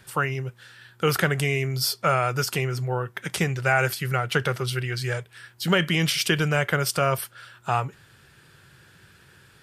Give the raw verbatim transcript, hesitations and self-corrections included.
frame, those kind of games. Uh, this game is more akin to that if you've not checked out those videos yet. So you might be interested in that kind of stuff. Um,